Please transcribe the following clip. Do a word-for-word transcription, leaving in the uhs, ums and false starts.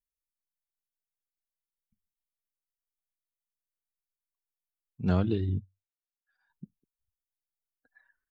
Olha aí.